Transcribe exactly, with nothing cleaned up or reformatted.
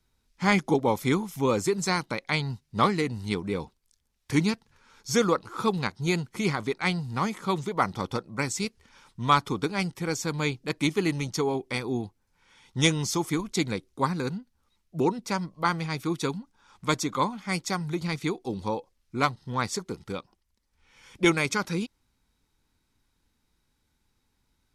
Hai cuộc bỏ phiếu vừa diễn ra tại Anh nói lên nhiều điều. Thứ nhất, dư luận không ngạc nhiên khi Hạ viện Anh nói không với bản thỏa thuận Brexit mà Thủ tướng Anh Theresa May đã ký với Liên minh châu Âu E U. Nhưng số phiếu chênh lệch quá lớn, bốn trăm ba mươi hai phiếu chống và chỉ có hai trăm lẻ hai phiếu ủng hộ là ngoài sức tưởng tượng. Điều này cho thấy